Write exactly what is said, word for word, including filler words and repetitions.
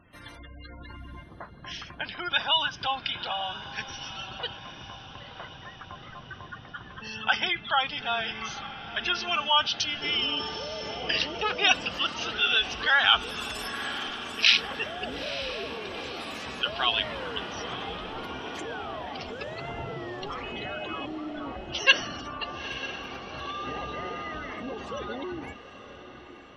And who the hell is Donkey Dong? I hate Friday nights. I just want to watch T V. We have to listen to this crap. They're probably Mormons.